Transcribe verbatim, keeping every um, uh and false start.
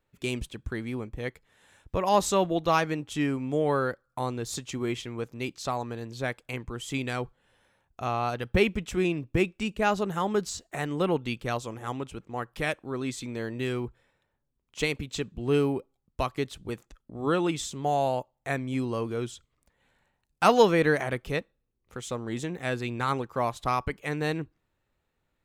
games to preview and pick. But also, we'll dive into more on the situation with Nate Solomon and Zach Ambrosino. Uh, a debate between big decals on helmets and little decals on helmets, with Marquette releasing their new championship blue buckets with really small M U logos. Elevator etiquette, for some reason, as a non-lacrosse topic. And then